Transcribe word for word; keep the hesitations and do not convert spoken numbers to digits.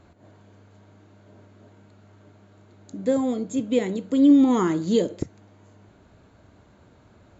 да он тебя не понимает